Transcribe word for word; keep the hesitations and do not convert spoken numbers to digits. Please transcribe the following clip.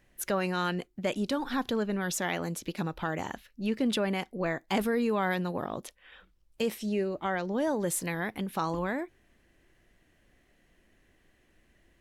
going on that you don't have to live in Mercer Island to become a part of. You can join it wherever you are in the world. If you are a loyal listener and follower,